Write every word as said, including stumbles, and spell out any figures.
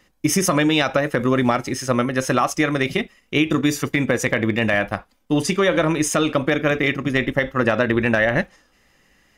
इसी समय में ही आता है, फरवरी मार्च इसी समय में। जैसे लास्ट ईयर में देखिए एट रुपीज फिफ्टीन पैसे का डिविडेंड आया था, तो उसी को अगर हम इस साल कंपेयर करें तो एट रुपीज एटी फाइव थोड़ा ज्यादा डिविडेंड आया है।